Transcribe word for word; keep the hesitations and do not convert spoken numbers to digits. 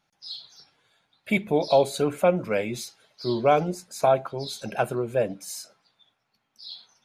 People also fundraise through runs, cycles and other events.